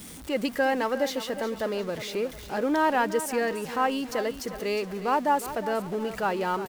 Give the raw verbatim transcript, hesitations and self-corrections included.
नवत्यधिक नवदशशतं तमे वर्षे अरुणाराजस्य रिहाई चलच्चित्रे विवादास्पद भूमिकायां